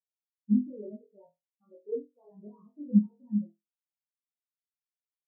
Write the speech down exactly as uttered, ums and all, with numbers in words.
அந்த போலீஸ்காரங்க ஆட்டோவை மாட்டாங்க.